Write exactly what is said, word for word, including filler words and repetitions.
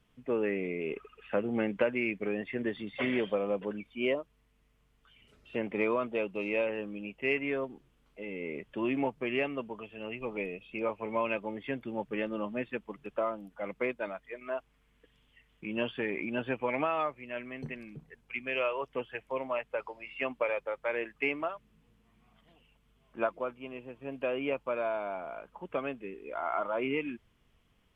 de salud mental y prevención de suicidio para la policía. Se entregó ante autoridades del ministerio. Eh, estuvimos peleando porque se nos dijo que se iba a formar una comisión. Estuvimos peleando unos meses porque estaba en carpeta en la Hacienda y no se y no se formaba. Finalmente el primero de agosto se forma esta comisión para tratar el tema, la cual tiene sesenta días para, justamente a, a raíz del